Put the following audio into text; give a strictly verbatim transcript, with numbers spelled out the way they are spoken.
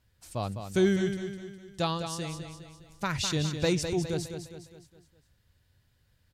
Fun. Fun. Food, Food dancing, dancing, fashion, fashion baseball, baseball does...